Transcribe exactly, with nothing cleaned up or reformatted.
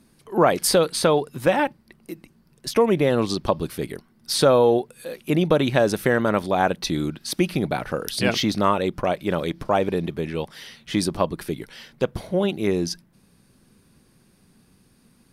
Right. So so that Stormy Daniels is a public figure. So uh, anybody has a fair amount of latitude speaking about her, since yeah. she's not a pri- you know a private individual. She's a public figure. The point is,